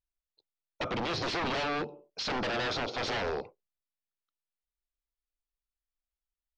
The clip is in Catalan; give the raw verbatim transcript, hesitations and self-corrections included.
A primers de juliol sembraràs el fesol.